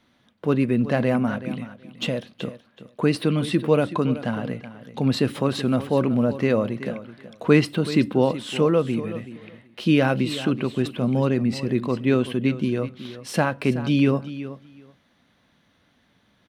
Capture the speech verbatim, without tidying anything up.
Può diventare amabile, certo, questo non si può raccontare, come se fosse una formula teorica, questo si può solo vivere. Chi ha vissuto questo amore misericordioso di Dio sa che Dio